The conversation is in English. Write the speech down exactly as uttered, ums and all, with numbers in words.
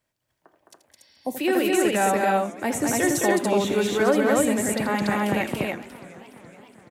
A few, a few weeks, weeks ago, ago, my sister, my sister told me she was really, really missing her time at camp. camp.